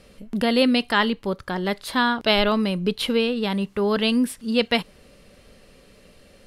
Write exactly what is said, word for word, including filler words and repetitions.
गले में काली पोत का लच्छा, पैरों में बिछुए यानी टो रिंग्स ये पह